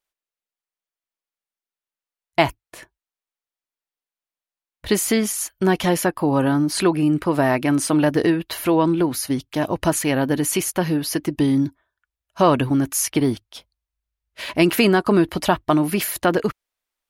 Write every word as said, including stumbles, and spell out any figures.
ett. Precis när Kajsa-kåren slog in på vägen som ledde ut från Losvika och passerade det sista huset i byn hörde hon ett skrik. En kvinna kom ut på trappan och viftade upp